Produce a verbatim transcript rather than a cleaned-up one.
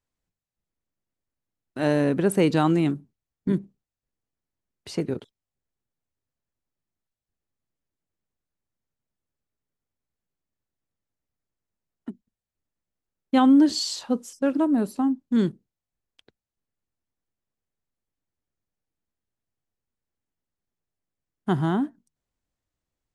Ee, biraz heyecanlıyım. Hı, bir şey diyordum. Yanlış hatırlamıyorsam. Hı, aha.